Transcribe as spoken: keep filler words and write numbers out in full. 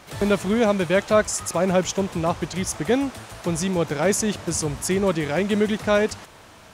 In der Früh haben wir werktags zweieinhalb Stunden nach Betriebsbeginn von sieben Uhr dreißig bis um zehn Uhr die Reingemöglichkeit.